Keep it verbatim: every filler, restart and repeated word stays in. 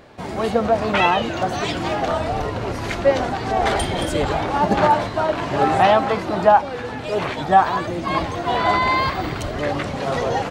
Pwede ba ingan? Kaya flex mo dyan. Dyan ang flex mo.